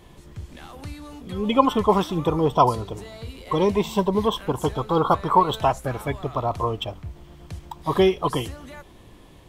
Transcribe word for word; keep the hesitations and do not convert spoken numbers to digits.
Digamos que el cofre intermedio está bueno también. cuarenta y sesenta minutos, perfecto. Todo el Happy Hour está perfecto para aprovechar. Ok, ok.